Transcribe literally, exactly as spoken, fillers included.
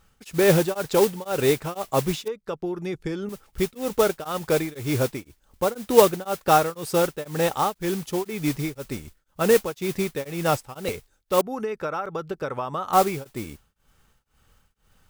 બે હજાર ચૌદમાં રેખા અભિષેક કપૂરની ફિલ્મ 'ફિતૂર' પર કામ કરી રહી હતી, પરંતુ અજ્ઞાત કારણોસર તેમણે આ ફિલ્મ છોડી દીધી હતી અને પછીથી તેણીના સ્થાને તબુને કરારબદ્ધ કરવામાં આવી હતી.